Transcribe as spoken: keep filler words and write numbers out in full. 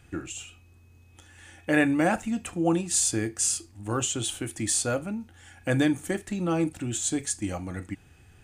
years. And in Matthew twenty-six, verses fifty-seven, and then fifty-nine through sixty, I'm going to be